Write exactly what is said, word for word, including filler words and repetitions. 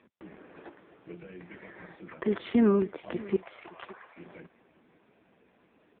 Включи мультики фиксики.